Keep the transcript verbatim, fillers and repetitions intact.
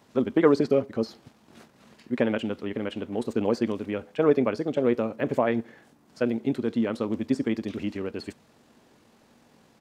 A little bit bigger resistor, because we can imagine that, or you can imagine that most of the noise signal that we are generating by the signal generator, amplifying, sending into the T amp cell will be dissipated into heat here at this fifty.